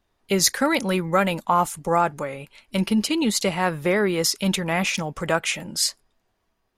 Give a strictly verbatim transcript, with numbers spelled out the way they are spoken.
is currently running off-Broadway and continues to have various international productions.